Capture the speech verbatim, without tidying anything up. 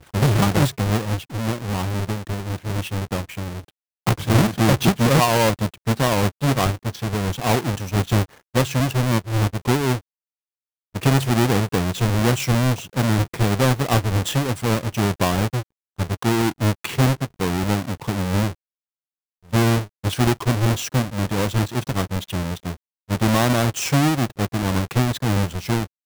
not asking you meget med den der inflammation reduction. Absolut. Og de bidrager, de bidrager direkte til vores afintuition. Jeg synes, at man har begået, jeg kender selvfølgelig ikke alle data, men jeg synes, at man kan i hvert fald argumentere for, at Joe Biden har begået en kæmpe brødre i Ukraine. Det er selvfølgelig ikke kun hans skyld, men det er også hans efterretningstjenester. Men det er meget, meget tydeligt, at den amerikanske organisation